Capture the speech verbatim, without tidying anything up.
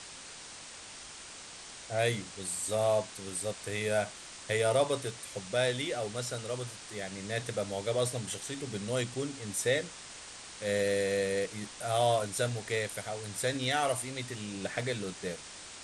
ايوه بالظبط بالظبط. هي هي ربطت حبها ليه، او مثلا ربطت يعني انها تبقى معجبه اصلا بشخصيته بان هو يكون انسان، اه, اه انسان مكافح او انسان يعرف قيمه الحاجه اللي قدامه.